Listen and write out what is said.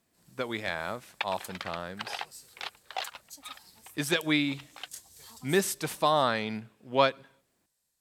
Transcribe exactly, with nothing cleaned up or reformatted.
that we have oftentimes is that we misdefine what